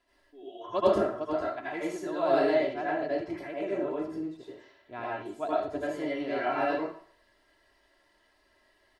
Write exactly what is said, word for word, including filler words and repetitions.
وخطر خطر بحس ان هو لا فعلا بديك حاجه لو انت يعني في وقت بس يعني على